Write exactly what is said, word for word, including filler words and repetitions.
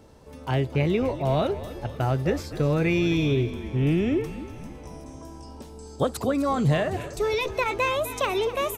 I'll tell you all about the story. Hmm? What's going on here? Cholak Dada is telling us